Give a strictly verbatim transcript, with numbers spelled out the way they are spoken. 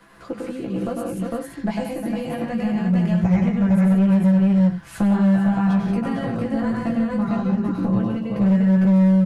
ادخل في الفصل بحس ان هي انا انا بتعامل مع زميله زميله فعشان كده كده انا اتكلم مع حضرتك بقول لك